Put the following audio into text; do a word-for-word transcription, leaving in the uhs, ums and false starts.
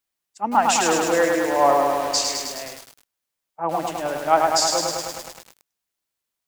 So I'm not sure where you are with us here today. I want you to know that God has so much